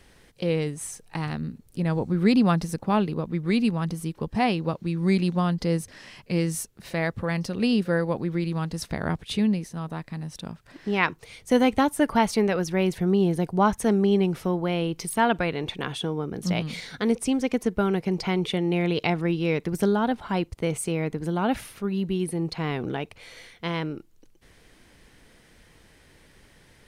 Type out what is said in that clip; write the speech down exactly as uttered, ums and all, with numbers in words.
is, um, you know, what we really want is equality. What we really want is equal pay. What we really want is is fair parental leave, or what we really want is fair opportunities and all that kind of stuff. Yeah. So like that's the question that was raised for me, is like, what's a meaningful way to celebrate International Women's Day? Mm-hmm. And it seems like it's a bone of contention nearly every year. There was a lot of hype this year. There was a lot of freebies in town. Like, um,